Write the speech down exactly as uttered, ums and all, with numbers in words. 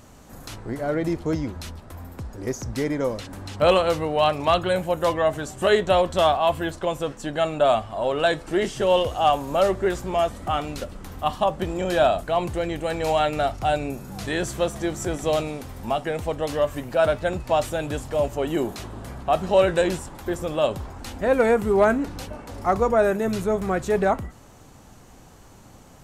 We are ready for you. Let's get it on. Hello everyone, Magdalene Photography straight out of Office Concepts, Uganda. I would like to wish you all a Merry Christmas and a Happy New Year. Come twenty twenty-one and this festive season, Magdalene Photography got a ten percent discount for you. Happy holidays, peace and love. Hello everyone, I go by the names of Macheda.